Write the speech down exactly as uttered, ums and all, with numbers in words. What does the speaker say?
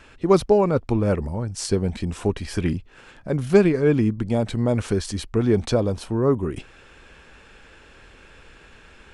He was born at Palermo in seventeen forty-three and very early began to manifest his brilliant talents for roguery.